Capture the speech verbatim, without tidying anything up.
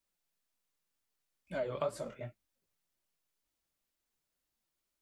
ايوه اثر يعني.